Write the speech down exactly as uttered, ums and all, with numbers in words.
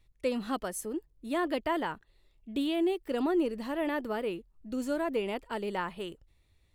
तेव्हापासून या गटाला डीएनए क्रमनिर्धारणाद्वारे दुजोरा देण्यात आलेला आहे.